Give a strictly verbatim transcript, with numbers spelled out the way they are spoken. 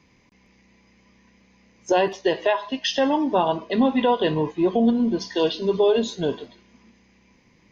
Seit der Fertigstellung waren immer wieder Renovierungen des Kirchengebäudes nötig.